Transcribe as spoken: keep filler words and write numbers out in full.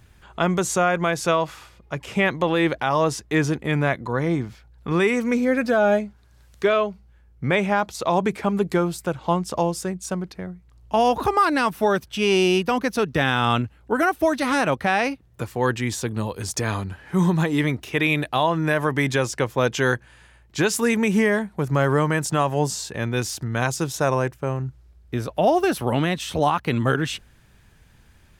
I'm beside myself. I can't believe Alice isn't in that grave. Leave me here to die. Go. Mayhaps I'll become the ghost that haunts All Saints Cemetery. Oh, come on now, fourth G. Don't get so down. We're gonna forge ahead, okay? The four G signal is down. Who am I even kidding? I'll never be Jessica Fletcher. Just leave me here with my romance novels and this massive satellite phone. Is all this romance schlock and murder sh-